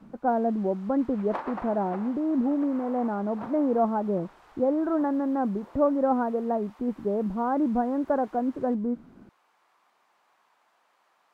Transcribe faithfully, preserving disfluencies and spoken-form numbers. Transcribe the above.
ಕಾಲದ ಒಬ್ಬಂಟಿ ವ್ಯಕ್ತಿ ಥರ ಇಡೀ ಭೂಮಿ ಮೇಲೆ ನಾನೊಬ್ಬನೇ ಇರೋ ಹಾಗೆ, ಎಲ್ಲರೂ ನನ್ನನ್ನು ಬಿಟ್ಟು ಹೋಗಿರೋ ಹಾಗೆಲ್ಲ ಇತ್ತೀಚೆಗೆ ಭಾರಿ ಭಯಂಕರ ಕನಸುಗಳು ಬೀಳ್